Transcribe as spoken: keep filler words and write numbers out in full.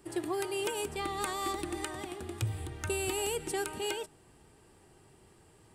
ভুলে যায় কে চোখে